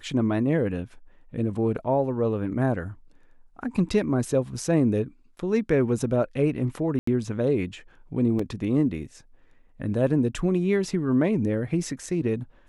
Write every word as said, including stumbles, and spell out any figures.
of my narrative and avoid all irrelevant matter, I content myself with saying that Felipe was about eight and forty years of age when he went to the Indies, and that in the twenty years he remained there he succeeded,